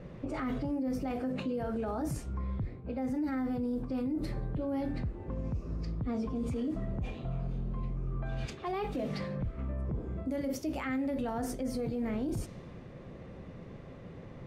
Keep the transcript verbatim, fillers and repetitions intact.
It's acting just like a clear gloss. It doesn't have any tint to it, as you can see. I like it. The lipstick and the gloss is really nice.